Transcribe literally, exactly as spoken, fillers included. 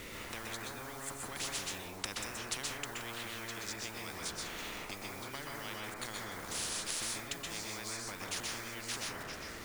There is no questioning that the territory is England. England by right of come into England by the True Church.